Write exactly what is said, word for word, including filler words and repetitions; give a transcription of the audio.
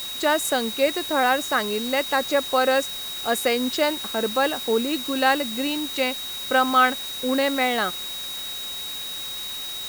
च्या संकेतथळार सांगिल्लें ताचे परस ॲसेन्शन हर्बल होली गुलाल ग्रीन चें प्रमाण उणें मेळ्ळां.